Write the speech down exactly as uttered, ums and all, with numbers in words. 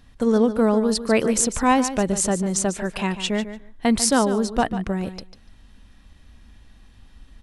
The little girl was greatly surprised by the suddenness of her capture, and so was Button-Bright.